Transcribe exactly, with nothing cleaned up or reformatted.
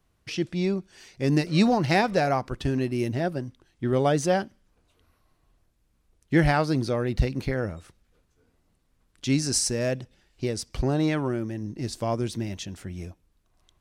worship you, and that you won't have that opportunity in heaven. You realize that? Your housing's already taken care of. Jesus said he has plenty of room in his Father's mansion for you.